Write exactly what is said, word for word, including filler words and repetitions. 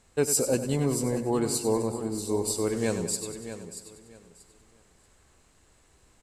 является одним из наиболее сложных вызовов современности.